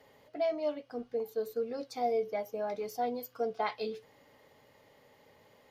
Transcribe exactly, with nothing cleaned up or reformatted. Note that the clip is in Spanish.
Este premio recompensó su lucha desde hace varios años contra el